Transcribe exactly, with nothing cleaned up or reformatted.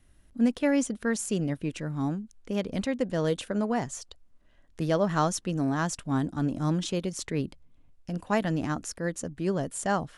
When the Careys had first seen their future home, they had entered the village from the west, the yellow house being the last one on the elm-shaded street, and quite on the outskirts of Beulah itself.